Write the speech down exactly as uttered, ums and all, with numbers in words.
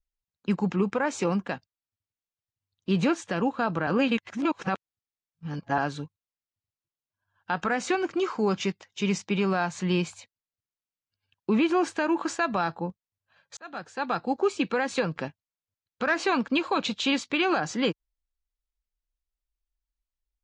и куплю поросенка. Идет старуха обрала фантазу. А поросенок не хочет через перила слезть. Увидела старуха собаку. Собак, собака, укуси поросенка. Поросенок не хочет через перила слезть.